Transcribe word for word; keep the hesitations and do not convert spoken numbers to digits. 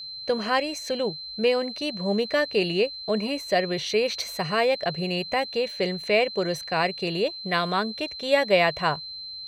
तुम्हारी सुलु में उनकी भूमिका के लिए उन्हें सर्वश्रेष्ठ सहायक अभिनेता के फिल्मफेयर पुरस्कार के लिए नामांकित किया गया था।